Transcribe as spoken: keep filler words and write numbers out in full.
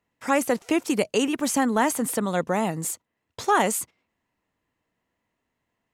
Priced at fifty to eighty percent less than similar brands. Plus,